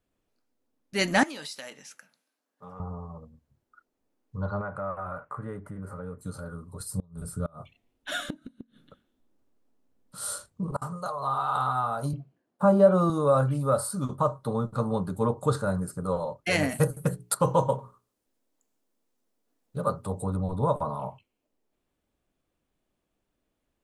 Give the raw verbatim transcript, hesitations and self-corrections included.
で、何をしたいですか？ああ、なかなかクリエイティブさが要求されるご質問ですが、なんだろうな、いっぱいある割にはすぐパッと思い浮かぶもんってご、ろっこしかないんですけど、えええ。ーっと、やっぱどこでもドアかな。